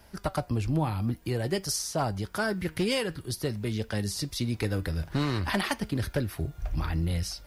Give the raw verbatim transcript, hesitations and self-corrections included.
التقت مجموعه من الارادات الصادقه بقياده الاستاذ باجي قائد السبسي كذا وكذا. مم. احنا حتى كي نختلفوا مع الناس